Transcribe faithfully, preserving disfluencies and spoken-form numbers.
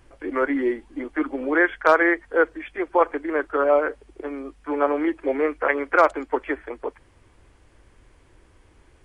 primăriei din Târgu Mureș, care știm foarte bine că într-un anumit moment a intrat în proces împotriva